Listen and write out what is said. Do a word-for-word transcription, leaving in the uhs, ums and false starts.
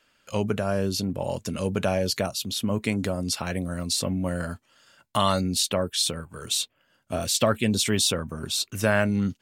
Obadiah is involved, and Obadiah's got some smoking guns hiding around somewhere on Stark servers, uh, Stark Industries servers, then